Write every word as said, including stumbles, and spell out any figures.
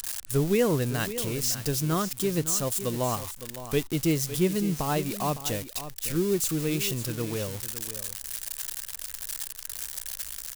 The will, in that case, does not give itself the law, but it is given by the object through its relation to the will.